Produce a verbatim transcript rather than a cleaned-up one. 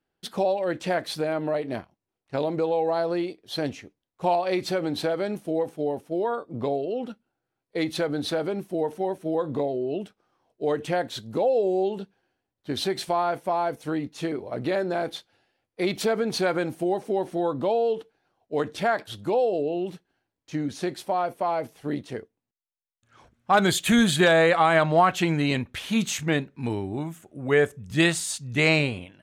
Call or text them right now. Tell them Bill O'Reilly sent you. Call eight seven seven, four four four, GOLD, eight seven seven, four four four, GOLD, or text GOLD to six five five three two. Again, that's eight seven seven, four four four, GOLD, or text GOLD to six five five three two. On this Tuesday, I am watching the impeachment move with disdain.